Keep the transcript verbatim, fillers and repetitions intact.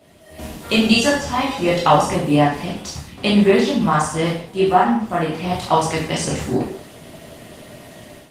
In dieser Zeit wird ausgewertet, in welchem Maße die Warenqualität ausgebessert wurde.